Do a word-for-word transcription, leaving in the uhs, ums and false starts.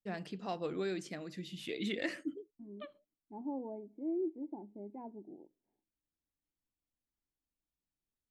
喜欢 K-pop， 如果有钱我就去学一学。嗯，然后我其实一直想学架子鼓。